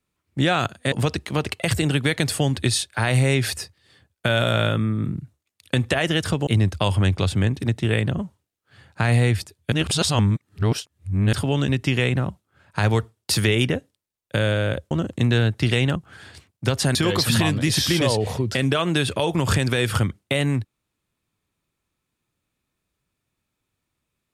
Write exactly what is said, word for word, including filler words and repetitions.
Ja, en wat ik, wat ik echt indrukwekkend vond is... hij heeft um, een tijdrit gewonnen in het algemeen klassement in het Tirreno. Hij heeft een net gewonnen in het Tirreno. Hij wordt tweede uh, in de Tirreno. Dat zijn zulke Deze verschillende disciplines. En dan dus ook nog Gent-Wevelgem en...